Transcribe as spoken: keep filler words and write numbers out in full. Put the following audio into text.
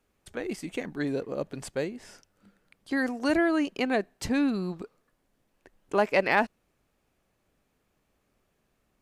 Space. You can't breathe up, up in space. You're literally in a tube, like an astronaut.